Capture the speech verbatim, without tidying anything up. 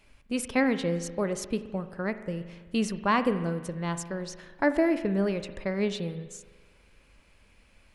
These carriages, or to speak more correctly, these wagon loads of maskers, are very familiar to Parisians.